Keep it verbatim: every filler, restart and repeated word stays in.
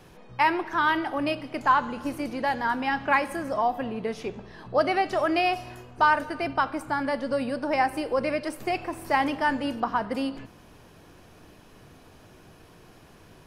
M Khan उन्हें एक किताब लिखी सी जिहदा नाम है क्राइसिस ऑफ लीडरशिप। उहदे विच उन्हें भारत ते पाकिस्तान का जो युद्ध होया सी उहदे विच सिख सैनिकां दी बहादरी